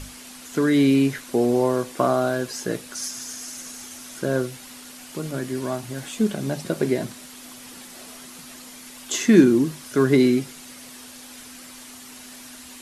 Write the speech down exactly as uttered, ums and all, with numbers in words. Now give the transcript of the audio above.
three, four, five, six, seven. What did I do wrong here? Shoot, I messed up again. Two, three,